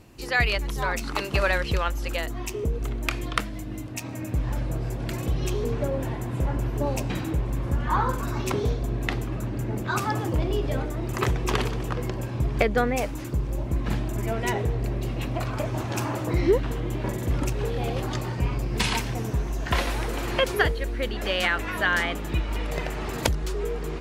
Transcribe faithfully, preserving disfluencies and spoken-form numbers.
She's already at the store. She's gonna get whatever she wants to get. I'll have a mini donut. A donut. A donut. It's such a pretty day outside.